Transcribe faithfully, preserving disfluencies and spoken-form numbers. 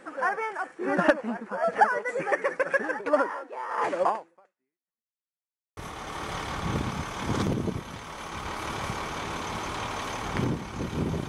I ran up to you. Look. Oh.